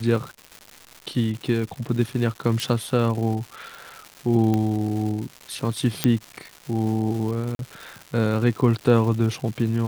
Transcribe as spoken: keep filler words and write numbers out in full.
dire qui, qui- qu'on peut définir comme chasseur ou, ou scientifique ou euh, euh, récolteur de champignons